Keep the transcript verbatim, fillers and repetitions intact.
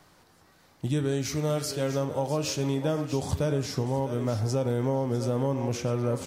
میگه به ایشون عرض کردم آقا شنیدم دختر شما به محضر امام زمان مشرف